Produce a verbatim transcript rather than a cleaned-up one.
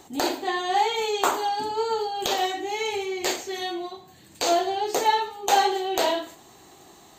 నితాయ్ గౌర దేశము పలుశంబలుర